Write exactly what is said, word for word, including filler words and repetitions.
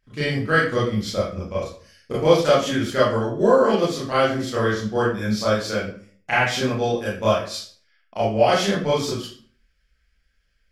Okay, great cooking stuff in the Post. The Post helps you discover a world of surprising stories, important insights, and actionable advice. A Washington Post subscription